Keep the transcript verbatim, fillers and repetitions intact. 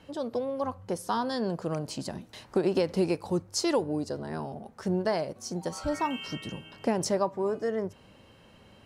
완전 동그랗게 싸는 그런 디자인. 그리고 이게 되게 거칠어 보이잖아요. 근데 진짜 세상 부드러워. 그냥 제가 보여드린